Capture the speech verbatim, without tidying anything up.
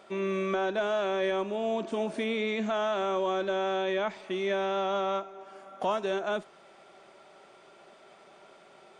ثم لا يموت فيها ولا يحيا قد أف